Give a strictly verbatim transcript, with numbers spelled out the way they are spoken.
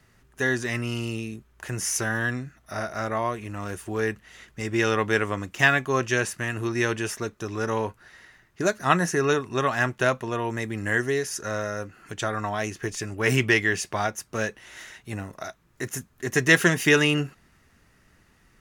there's any concern uh, at all. You know, if Wood, maybe a little bit of a mechanical adjustment. Julio just looked a little, he looked honestly a little, little amped up, a little maybe nervous, uh, which I don't know why he's pitched in way bigger spots, but you know, uh, it's, it's a different feeling